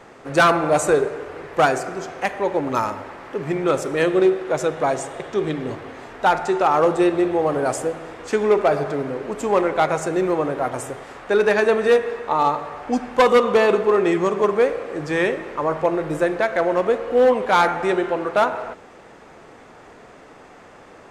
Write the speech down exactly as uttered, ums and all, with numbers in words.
জাম গাছের প্রাইস কিন্তু একরকম না, একটু ভিন্ন আছে। মেহগনি গাছের প্রাইস একটু ভিন্ন, তার চেয়ে তো আরও যে নিম্নমানের আছে সেগুলোর প্রাইস একটু ভিন্ন। উঁচু মানের কাঠ আছে, নিম্নমানের কাঠ আছে। তাহলে দেখা যাবে যে উৎপাদন ব্যয়ের উপরে নির্ভর করবে যে আমার পণ্যের ডিজাইনটা কেমন হবে, কোন কাঠ দিয়ে আমি পণ্যটা